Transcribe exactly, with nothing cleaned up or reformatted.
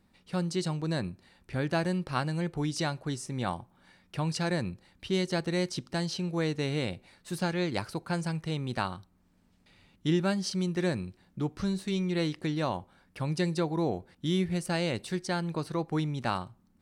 현지 정부는 별다른 반응을 보이지 않고 있으며 경찰은 피해자들의 집단 신고에 대해 수사를 약속한 상태입니다. 일반 시민들은 높은 수익률에 이끌려 경쟁적으로 이 회사에 출자한 것으로 보입니다.